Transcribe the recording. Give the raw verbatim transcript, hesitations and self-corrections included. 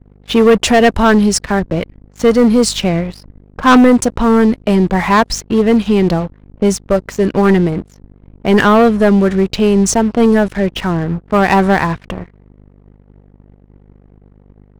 She would tread upon his carpet, sit in his chairs, comment upon, and perhaps even handle, his books and ornaments, and all of them would retain something of her charm forever after.